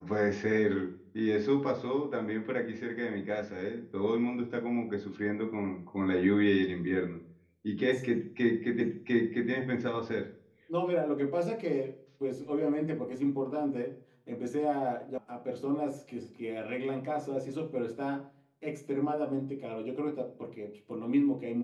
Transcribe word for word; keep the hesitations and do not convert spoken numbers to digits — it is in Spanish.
Puede ser. Y eso pasó también por aquí cerca de mi casa, ¿eh? Todo el mundo está como que sufriendo con, con la lluvia y el invierno. ¿Y qué, qué, Sí. qué, qué, te- qué- qué tienes pensado hacer? No, mira, lo que pasa es que, pues obviamente, porque es importante, empecé a, a personas que, que arreglan casas y eso, pero está extremadamente caro. Yo creo que está- porque pues, por lo mismo que hay